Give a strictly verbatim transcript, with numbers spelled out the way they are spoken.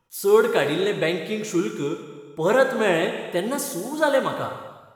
चड काडिल्लें बँकिंग शुल्क परत मेळ्ळें तेन्ना सू जालें म्हाका.